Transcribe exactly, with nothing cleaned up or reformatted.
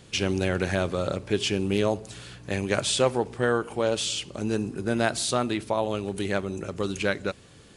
Jim there to have a, a pitch-in meal. And we got several prayer requests. And then, then that Sunday following, we'll be having uh, Brother Jack